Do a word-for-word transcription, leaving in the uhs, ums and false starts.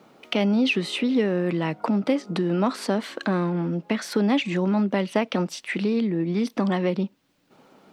Cani, je suis euh, la comtesse de Morsoff, un personnage du roman de Balzac intitulé Le lys dans la vallée.